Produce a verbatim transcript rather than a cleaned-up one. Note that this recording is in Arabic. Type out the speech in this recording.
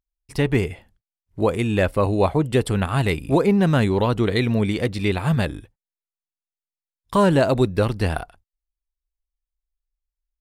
انتبه، وإلا فهو حجة علي، وإنما يراد العلم لأجل العمل. قال أبو الدرداء: